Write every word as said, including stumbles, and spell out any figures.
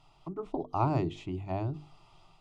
Wonderful eyes she has.